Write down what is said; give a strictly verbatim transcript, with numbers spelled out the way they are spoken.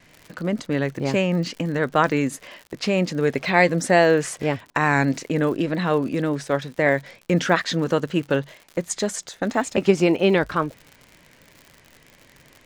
come into me, like the yeah. change in their bodies, the change in the way they carry themselves, yeah. and, you know, even how, you know, sort of their interaction with other people. It's just fantastic. It gives you an inner confidence.